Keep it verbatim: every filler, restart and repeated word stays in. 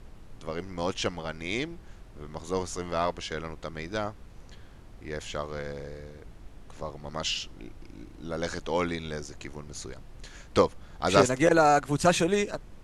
דברים מאוד שמרניים, ובמחזור עשרים וארבע שיהיה לנו את המידע, יהיה אפשר uh, כבר ממש ללכת all in לאיזה כיוון מסוים. טוב, אז... כשנגיע לקבוצה שלי,